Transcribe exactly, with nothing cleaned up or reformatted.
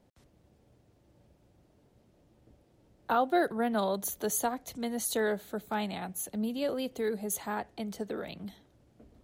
Albert Reynolds, the sacked Minister for Finance, immediately threw his hat into the ring.